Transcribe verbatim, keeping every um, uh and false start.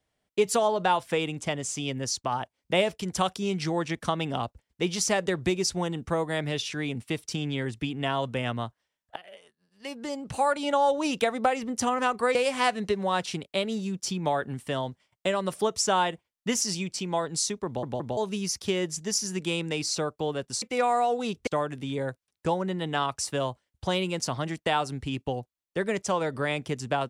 It's all about fading Tennessee in this spot. They have Kentucky and Georgia coming up. They just had their biggest win in program history in fifteen years, beating Alabama. Uh, they've been partying all week. Everybody's been telling them how great. They haven't been watching any U T Martin film. And on the flip side, this is U T Martin's Super Bowl. All these kids, this is the game they circle that the, they are all week. Started the year, going into Knoxville, playing against one hundred thousand people. They're going to tell their grandkids about